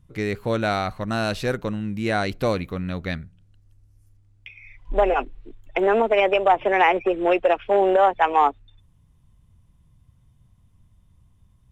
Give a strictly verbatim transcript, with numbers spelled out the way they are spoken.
que dejó la jornada de ayer con un día histórico en Neuquén. Bueno, no hemos tenido tiempo de hacer un análisis muy profundo, estamos